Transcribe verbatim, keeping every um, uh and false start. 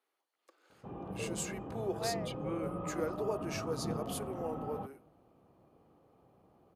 Je suis pour, ouais. Si tu veux. Tu as le droit de choisir, absolument le droit de...